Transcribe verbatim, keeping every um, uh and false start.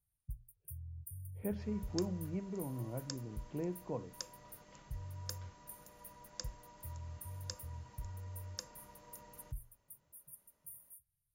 Hersey fue un miembro honorario del Clare College.